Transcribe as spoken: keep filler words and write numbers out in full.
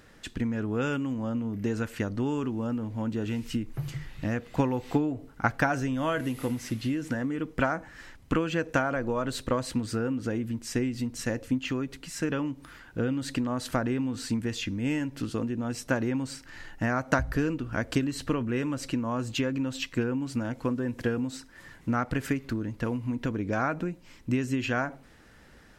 de primeiro ano, um ano desafiador, um ano onde a gente é, colocou a casa em ordem, como se diz, né, Miro, para projetar agora os próximos anos, aí vinte e seis, vinte e sete, vinte e oito, que serão anos que nós faremos investimentos, onde nós estaremos é, atacando aqueles problemas que nós diagnosticamos, né, quando entramos na prefeitura. Então, muito obrigado e desde já